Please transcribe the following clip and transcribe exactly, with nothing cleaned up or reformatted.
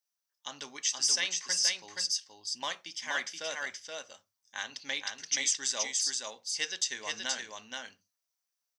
under which the, under same, which principles the same principles might be carried, might be further, carried further and made and to produce, results, produce results hitherto, hitherto unknown. unknown.